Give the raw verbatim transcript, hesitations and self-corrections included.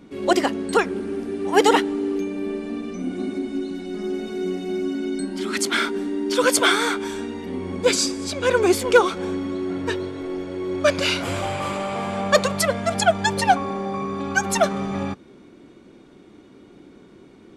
어디가? 돌! 왜 돌아? 들어가지 마! 들어가지 마! 야, 시, 신발은 왜 숨겨? 아, 안 돼! 아, 눕지 마! 눕지 마! 눕지 마! 눕지 마!